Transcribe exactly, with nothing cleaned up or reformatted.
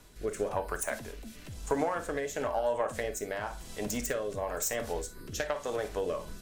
which will help protect it. For more information on all of our fancy math and details on our samples, check out the link below.